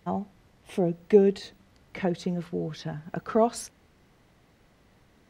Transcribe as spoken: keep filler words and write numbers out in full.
for a good coating of water across